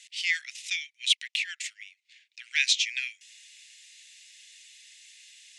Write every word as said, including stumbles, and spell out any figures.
Here a thought was procured for me. The rest you know.